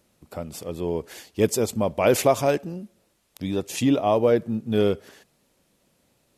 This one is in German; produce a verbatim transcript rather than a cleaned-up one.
kannst. Also jetzt erstmal Ball flach halten, wie gesagt, viel arbeiten, eine